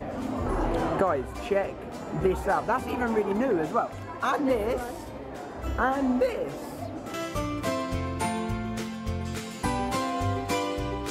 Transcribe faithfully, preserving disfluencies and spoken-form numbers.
Guys, check this out. That's even really new as well. And this, and this.